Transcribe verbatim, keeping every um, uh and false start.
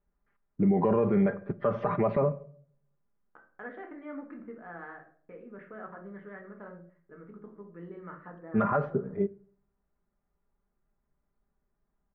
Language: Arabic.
لمجرد انك تتفسح مثلا؟ انا شايف ان هي ممكن تبقى كئيبه شويه او حزينه شويه، يعني مثلا لما تيجي تخرج بالليل مع حد انا حاسس.